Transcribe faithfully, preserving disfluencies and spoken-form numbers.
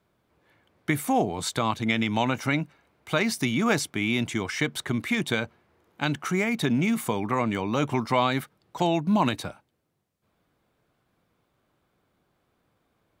Before starting any monitoring, place the U S B into your ship's computer and create a new folder on your local drive called Monitor.